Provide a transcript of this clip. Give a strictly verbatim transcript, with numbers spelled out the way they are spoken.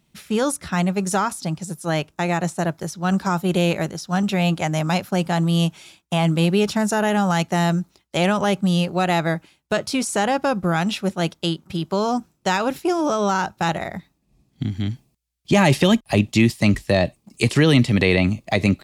feels kind of exhausting because it's like, I got to set up this one coffee date or this one drink and they might flake on me. And maybe it turns out I don't like them. They don't like me, whatever. But to set up a brunch with like eight people, that would feel a lot better. Mm-hmm. Yeah, I feel like I do think that it's really intimidating. I think